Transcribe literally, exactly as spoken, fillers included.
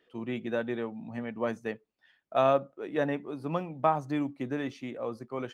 توري کې دا ډېر مهم اډوایس دی. یعنی زمونږ بحث ډېر اوږد کېدلی شي او زه کولی